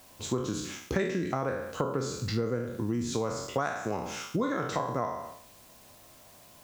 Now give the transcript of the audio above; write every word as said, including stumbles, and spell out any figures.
which is Patriotic Purpose Driven Resource Platform. We're going to talk about